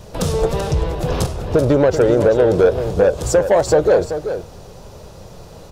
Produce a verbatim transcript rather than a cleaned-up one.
Didn't do much reading, but a little bit. But so far, so good.